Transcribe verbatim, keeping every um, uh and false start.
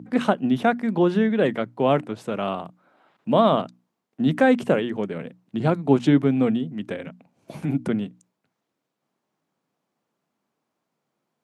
にひゃくごじゅうぐらい学校あるとしたら、まあにかい来たらいい方だよね。にひゃくごじゅうぶんのにみたいな。本当に。